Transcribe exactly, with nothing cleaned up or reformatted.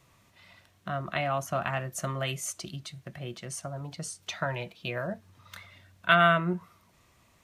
Um, I also added some lace to each of the pages, so let me just turn it here. Um,